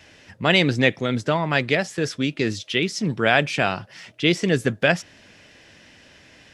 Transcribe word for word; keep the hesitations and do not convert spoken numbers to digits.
My name is Nick Limsdahl, and my guest this week is Jason Bradshaw. Jason is the best